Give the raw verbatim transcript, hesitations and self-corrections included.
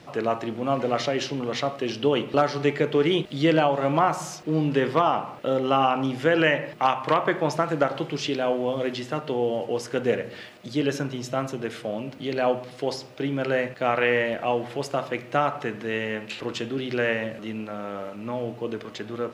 De la tribunal de la șaizeci și unu la șaptezeci și doi, la judecătorii, ele au rămas undeva la nivele aproape constante, dar totuși ele au înregistrat o, o scădere. Ele sunt instanțe de fond, ele au fost primele care au fost afectate de procedurile din nou cod de procedură